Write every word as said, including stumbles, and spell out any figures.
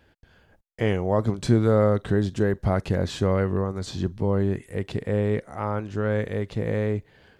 And welcome to the Crazy Dre podcast show, everyone. This is your boy, a k a. Andre, a k a.